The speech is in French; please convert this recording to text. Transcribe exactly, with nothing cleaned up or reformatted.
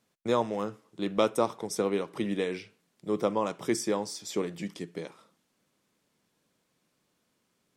Néanmoins, les bâtards conservaient leurs privilèges, notamment la préséance sur les ducs et pairs.